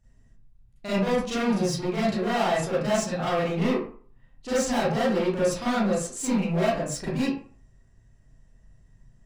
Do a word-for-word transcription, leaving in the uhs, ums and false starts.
And both Joneses began to realize what Destin already knew, just how deadly those harmless-seeming weapons could be.